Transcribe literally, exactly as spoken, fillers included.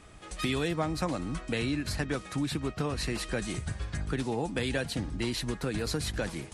비오에이 방송은 매일 새벽 두 시부터 세 시까지 그리고 매일 아침 네 시부터 여섯 시까지